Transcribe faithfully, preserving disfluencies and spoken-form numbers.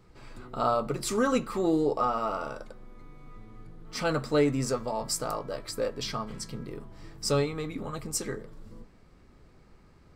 Uh, but it's really cool uh, trying to play these evolve style decks that the shamans can do. So maybe you want to consider it.